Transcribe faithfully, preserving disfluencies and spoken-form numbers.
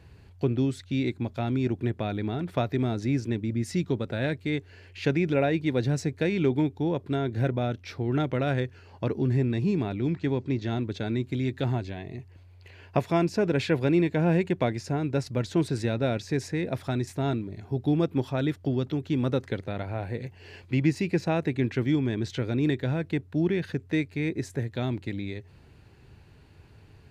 Kunduz की एक मकामी रुकने पार्लिमान फ़ातिमा अजीज़ ने बीबीसी को बताया कि शदीद लड़ाई की वजह से कई लोगों को अपना घर बार छोड़ना पड़ा है और उन्हें नहीं मालूम कि वो अपनी जान बचाने के लिए कहाँ जाएं। अफ़गान सदर अशरफ गनी ने कहा है कि पाकिस्तान दस बरसों से ज़्यादा अरसे से अफ़गानिस्तान में हुकूमत मुखालिफ क़ुव्वतों की मदद करता रहा है। बीबीसी के साथ एक इंटरव्यू में मिस्टर गनी ने कहा कि पूरे ख़ित्ते के इस्तेहकाम के लिए